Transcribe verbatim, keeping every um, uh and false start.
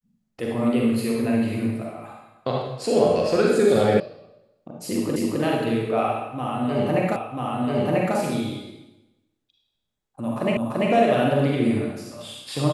で、このゲーム強くなる気でくるから。あ、そうなんだ。それで強くなれるんだ。まあ、強く強くなるというか、まあ、あの、うん。金か、まあ、あの、金稼ぎ、あの、金、金があれば何でもできるゲームなんですよ。資本